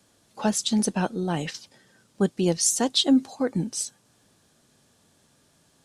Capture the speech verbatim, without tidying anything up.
Questions about life would be of such importance.